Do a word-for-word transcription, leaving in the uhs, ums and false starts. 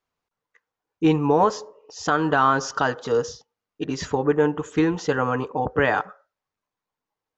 In most Sundance cultures, it is forbidden to film ceremony or prayer.